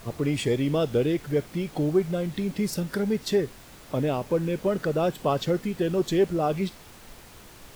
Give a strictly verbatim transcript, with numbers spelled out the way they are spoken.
આપણી શેરીમાં દરેક વ્યક્તિ કોવિડ નાઇન્ટીનથી સંક્રમિત છે અને આપણને પણ કદાચ પાછળથી તેનો ચેપ લાગી